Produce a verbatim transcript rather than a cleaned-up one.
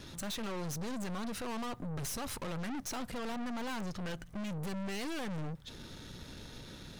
ההצעה שלו הוא הסביר את זה מאוד יפה, הוא אמר, בסוף עולמנו צר כעולם נמלה, זאת אומרת, נדמה לנו